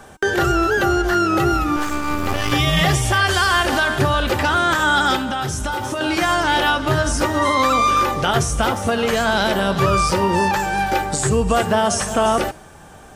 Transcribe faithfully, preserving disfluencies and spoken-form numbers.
داستا فلیارا بزو زوبا داستا